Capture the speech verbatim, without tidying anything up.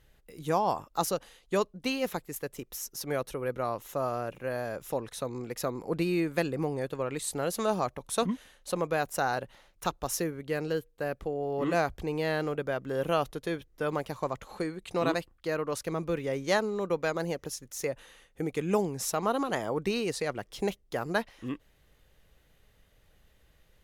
Ja, alltså ja, det är faktiskt ett tips som jag tror är bra för eh, folk som liksom, och det är ju väldigt många av våra lyssnare som vi har hört också, mm. som har börjat så här tappa sugen lite på mm. löpningen och det börjar bli rötet ute och man kanske har varit sjuk några mm. veckor och då ska man börja igen och då börjar man helt plötsligt se hur mycket långsammare man är och det är så jävla knäckande. Mm.